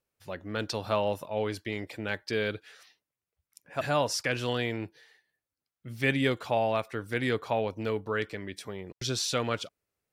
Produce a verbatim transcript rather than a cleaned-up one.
like mental health, always being connected. Hell, scheduling video call after video call with no break in between. There's just so much